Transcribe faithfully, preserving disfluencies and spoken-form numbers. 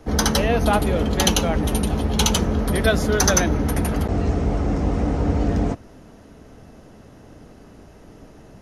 Yes, साथियों, train start. Little Switzerland.